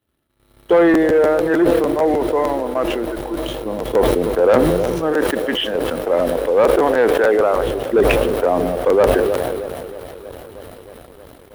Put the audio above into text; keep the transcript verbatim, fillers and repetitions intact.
Той не липсва много, особено на мачовете, които са на собствен терен. Нали, типичният централен нападател. Ние сега играем с леки централни нападатели.